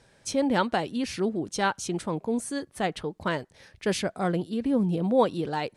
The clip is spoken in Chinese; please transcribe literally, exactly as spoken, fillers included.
一千两百一十五家新创公司在筹款，这是二零一六年末以来